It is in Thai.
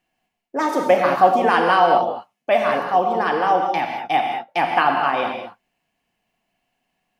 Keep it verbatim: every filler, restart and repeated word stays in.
ล่าสุดไปหาเขาที่ร้านเหล้าอ่ะไปหาเขาที่ร้านเหล้าแอบแอบแอบตามไปอ่ะ